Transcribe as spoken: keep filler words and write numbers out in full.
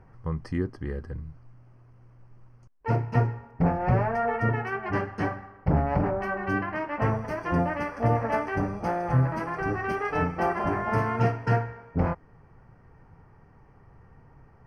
montiert werden.